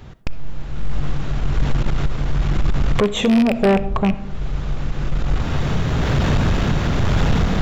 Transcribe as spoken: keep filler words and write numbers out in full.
почему okko